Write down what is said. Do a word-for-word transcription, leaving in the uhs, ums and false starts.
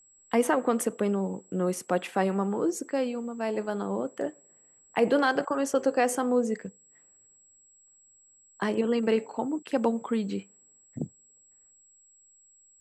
Aí sabe quando você põe no, no Spotify uma música e uma vai levando a outra? Aí do nada começou a tocar essa música. Aí eu lembrei como que é bom Creed.